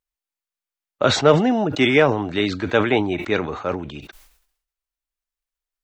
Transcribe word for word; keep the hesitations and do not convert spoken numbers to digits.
Основным материалом для изготовления первых орудий